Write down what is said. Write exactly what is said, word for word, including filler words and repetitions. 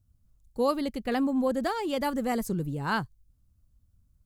கோவிலுக்கு கிளம்பும்போது தான் ஏதாவது வேல சொல்லுவியா?